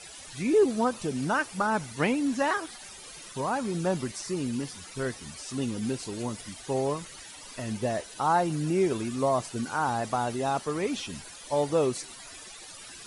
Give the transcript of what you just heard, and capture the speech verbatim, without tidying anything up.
Do you want to knock my brains out? For I remembered seeing Missus Perkins sling a missile once before, and that I nearly lost an eye by the operation, although